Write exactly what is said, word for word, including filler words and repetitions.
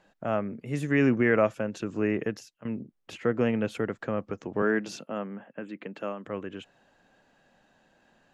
Um, he's really weird offensively. It's I'm struggling to sort of come up with the words. Um, as you can tell, I'm probably just